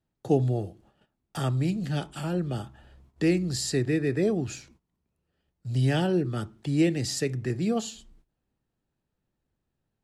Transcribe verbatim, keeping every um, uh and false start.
como a minha alma ten sede de Deus, mi alma tiene sed de Dios.